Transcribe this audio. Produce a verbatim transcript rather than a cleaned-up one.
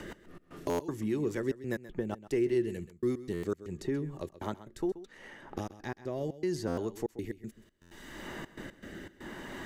overview of everything that's been updated and improved in version two of Contact Tools. Uh, as always, uh, look forward to hearing from you.